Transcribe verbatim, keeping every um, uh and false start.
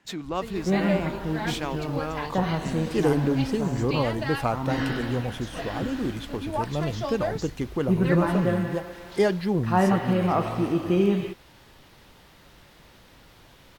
To love his name shall dwell. Chiedendo se un giorno l'avrebbe fatta anche per gli omosessuali, lui rispose fermamente no, perché quella non era famiglia, e aggiunse